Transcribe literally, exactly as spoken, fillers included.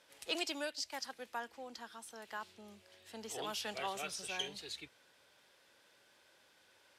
irgendwie die Möglichkeit hat mit Balkon, Terrasse, Garten, finde ich es immer schön, draußen zu sein. Es gibt